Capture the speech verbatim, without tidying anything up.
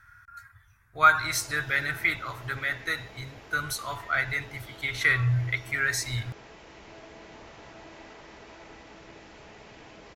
What is the benefit of the method in terms of identification accuracy?